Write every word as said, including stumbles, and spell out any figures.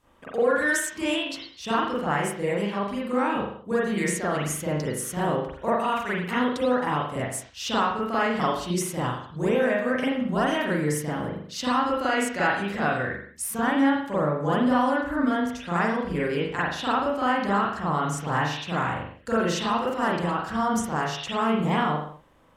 Order Stage? Shopify's there to help you grow. Whether you're selling scented soap or offering outdoor outfits, Shopify helps you sell. Wherever and whatever you're selling, Shopify's got you covered. Sign up for a one dollar per month trial period at shopify.com slash try. Go to shopify.com slash try now